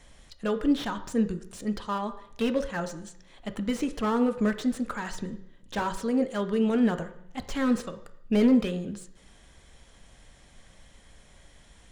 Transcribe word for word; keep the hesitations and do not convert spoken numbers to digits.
and open shops and booths in tall, gabled houses, at the busy throng of merchants and craftsmen, jostling and elbowing one another, at townsfolk, men and dames,